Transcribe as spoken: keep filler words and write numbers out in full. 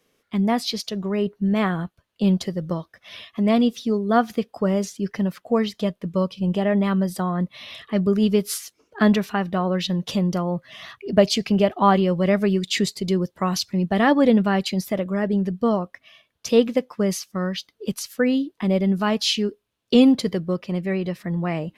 And that's just a great map into the book. And then if you love the quiz, you can of course get the book. You can get it on Amazon. I believe it's under five dollars on Kindle, but you can get audio, whatever you choose to do with Prosper Me. But I would invite you, instead of grabbing the book, take the quiz first. It's free and it invites you into the book in a very different way.